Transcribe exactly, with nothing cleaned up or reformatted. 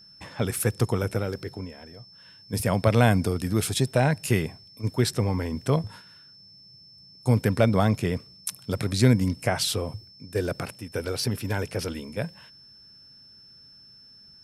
all'effetto collaterale pecuniario. Ne stiamo parlando di due società che in questo momento, contemplando anche la previsione di incasso della partita della semifinale casalinga,